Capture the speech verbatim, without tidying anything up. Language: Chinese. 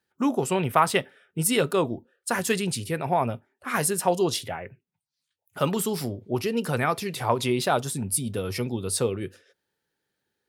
如果说你发现你自己的个股在最近几天的话呢，它还是操作起来很不舒服，我觉得你可能要去调节一下就是你自己的选股的策略。